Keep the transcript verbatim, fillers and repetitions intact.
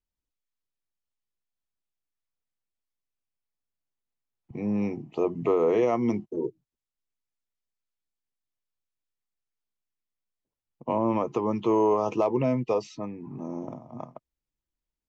مم. طب ايه يا عم انت؟ اه، ما- طب انتوا هتلعبونا امتى اصلا؟ آه،